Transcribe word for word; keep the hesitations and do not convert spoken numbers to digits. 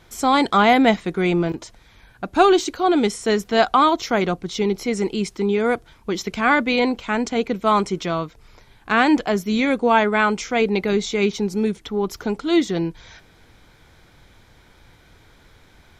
sign I M F agreement. A Polish economist says there are trade opportunities in Eastern Europe which the Caribbean can take advantage of. And as the Uruguay round trade negotiations move towards conclusion,